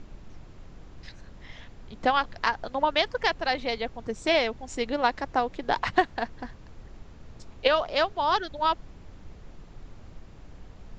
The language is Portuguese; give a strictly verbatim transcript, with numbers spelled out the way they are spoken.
Então, a- a- no momento que a tragédia acontecer, eu consigo ir lá catar o que dá. Eu, eu moro numa